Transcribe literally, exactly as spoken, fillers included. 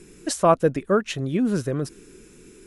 It's thought that the urchin uses them as